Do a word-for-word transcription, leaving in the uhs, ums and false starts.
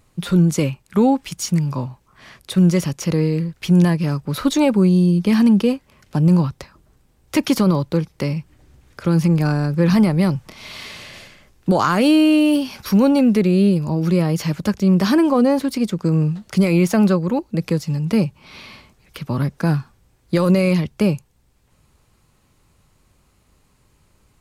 존재로 비치는 거, 존재 자체를 빛나게 하고 소중해 보이게 하는 게 맞는 것 같아요. 특히 저는 어떨 때 그런 생각을 하냐면 뭐 아이 부모님들이 어, 우리 아이 잘 부탁드립니다 하는 거는 솔직히 조금 그냥 일상적으로 느껴지는데 이렇게 뭐랄까 연애할 때